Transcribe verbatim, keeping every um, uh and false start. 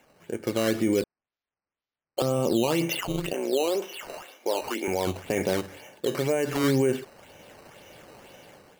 They provide you with uh, light, heat, and warmth. Well, heat and warmth, same thing. They provide you with